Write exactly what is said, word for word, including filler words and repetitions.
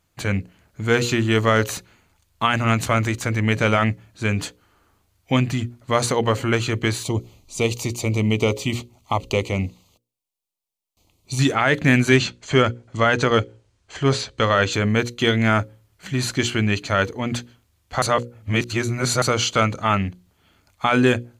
welche jeweils hundertzwanzig Zentimeter lang sind und die Wasseroberfläche bis zu sechzig Zentimeter tief abdecken. Sie eignen sich für weitere Flussbereiche mit geringer Fließgeschwindigkeit und passen auf mit diesem Wasserstand an. Alle